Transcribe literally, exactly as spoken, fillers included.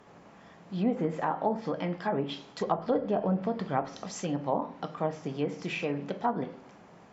Users are also encouraged to upload their own photographs of Singapore across the years to share with the public.